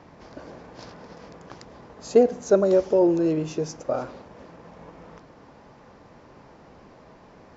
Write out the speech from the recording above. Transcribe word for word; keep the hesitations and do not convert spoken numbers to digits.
Сердце мое полное вещества.